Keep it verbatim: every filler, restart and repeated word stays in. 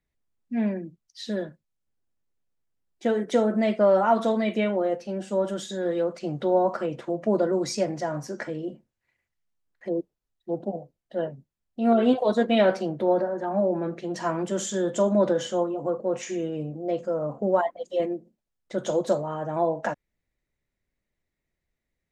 嗯，是。就就那个澳洲那边，我也听说，就是有挺多可以徒步的路线，这样子可以可以徒步。对，因为英国这边有挺多的，然后我们平常就是周末的时候也会过去那个户外那边就走走啊，然后感